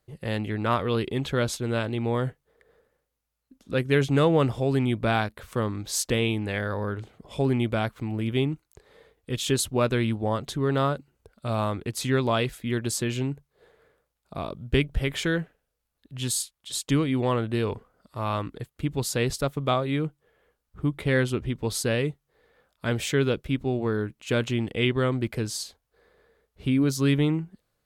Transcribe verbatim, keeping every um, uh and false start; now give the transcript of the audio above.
and you're not really interested in that anymore, like there's no one holding you back from staying there or holding you back from leaving. It's just whether you want to or not. Um, it's your life, your decision. Uh, big picture, just just do what you want to do. Um, if people say stuff about you, who cares what people say? I'm sure that people were judging Abram because he was leaving,